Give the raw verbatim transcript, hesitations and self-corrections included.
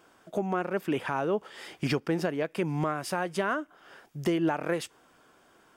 poco más reflejado, y yo pensaría que más allá de la responsabilidad